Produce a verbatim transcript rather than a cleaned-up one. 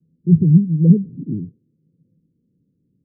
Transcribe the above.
Listen, he loves you.